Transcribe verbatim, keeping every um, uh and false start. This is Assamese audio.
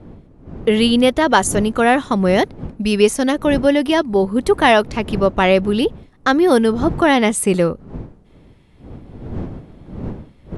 ঋণ এটা বাছনি কৰাৰ সময়ত বিবেচনা কৰিবলগীয়া বহুতো কাৰক থাকিব পাৰে বুলি আমি অনুভৱ কৰা নাছিলোঁ।